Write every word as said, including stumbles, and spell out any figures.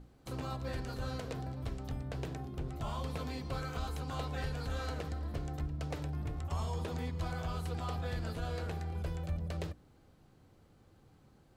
पे नजर, आओ ज़मीं पर आसमां पे नजर, आओ ज़मीं पर आसमां पे नजर।